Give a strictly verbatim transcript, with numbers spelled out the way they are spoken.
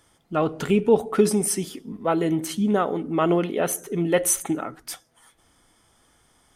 Laut Drehbuch küssen sich Valentina und Manuel erst im letzten Akt.